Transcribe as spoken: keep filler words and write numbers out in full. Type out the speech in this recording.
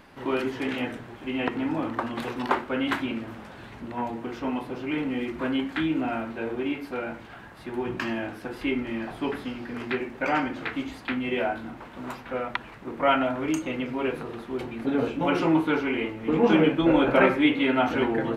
Такое решение принять не можем, оно должно быть понятийным. Но, к большому сожалению, и понятийно договориться сегодня со всеми собственниками, директорами практически нереально. Потому что, вы правильно говорите, они борются за свой бизнес. К большому сожалению. Никто не думает о развитии нашей области.